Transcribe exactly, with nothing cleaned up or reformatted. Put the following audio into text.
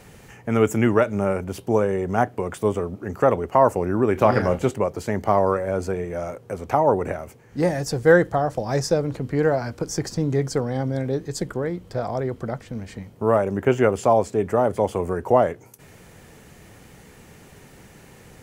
And with the new Retina display MacBooks, those are incredibly powerful. You're really talking yeah. about just about the same power as a uh, as a tower would have. Yeah, it's a very powerful i seven computer. I put sixteen gigs of RAM in it. It's a great uh, audio production machine. Right, and because you have a solid state drive, it's also very quiet.